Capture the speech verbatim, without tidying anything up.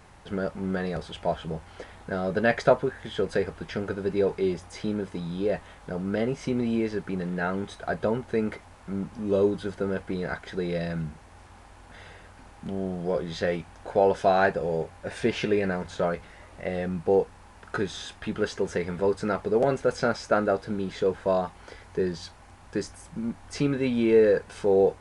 as many else as possible. Now the next topic, which will take up the chunk of the video, is Team of the Year. Now many Team of the Years have been announced. I don't think loads of them have been actually um, what would you say, qualified or officially announced, sorry, um, but because people are still taking votes on that. But the ones that stand out to me so far, there's this Team of the Year for